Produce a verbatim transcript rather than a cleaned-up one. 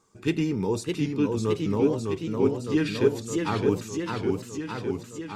Pity most people do not know what gear shifts are good.